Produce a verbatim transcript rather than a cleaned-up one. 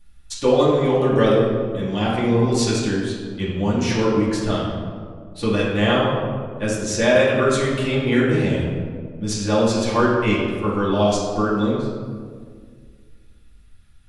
stolen the older brother and laughing little sisters in one short week's time, so that now, as the sad anniversary came near to hand, Missus Ellis's heart ached for her lost birdlings